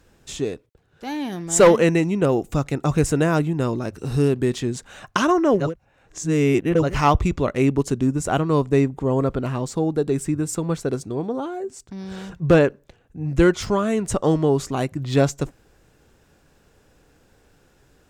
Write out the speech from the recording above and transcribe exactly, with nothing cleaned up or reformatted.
shit. Damn, man. So, and then, you know, fucking, okay, so now, you know, like, hood bitches. I don't know what, say, you know, like, how people are able to do this. I don't know if they've grown up in a household that they see this so much that it's normalized. Mm. But they're trying to almost, like, justify